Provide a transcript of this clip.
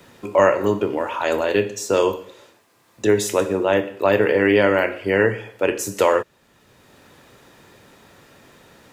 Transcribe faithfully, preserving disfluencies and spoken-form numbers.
are a little bit more highlighted. So there's like a light, lighter area around here, but it's dark.